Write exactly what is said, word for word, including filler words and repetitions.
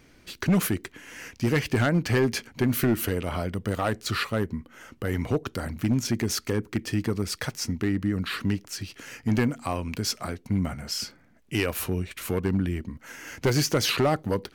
Knuffig. Die rechte Hand hält den Füllfederhalter bereit zu schreiben. Bei ihm hockt ein winziges, gelb getigertes Katzenbaby und schmiegt sich in den Arm des alten Mannes. Ehrfurcht vor dem Leben. Das ist das Schlagwort,